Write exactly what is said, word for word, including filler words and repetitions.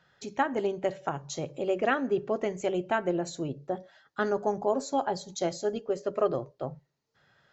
La semplicità delle interfacce e le grandi potenzialità della suite hanno concorso al successo di questo prodotto.